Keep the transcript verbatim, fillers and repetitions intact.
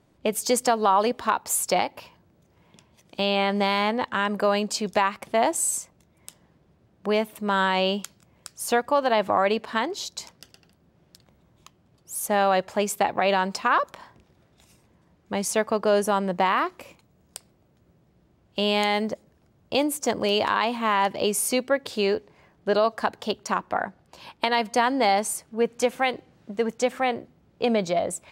It's just a lollipop stick. And then I'm going to back this with my circle that I've already punched. So I place that right on top. My circle goes on the back. And instantly I have a super cute little cupcake topper. And I've done this with different, with different images.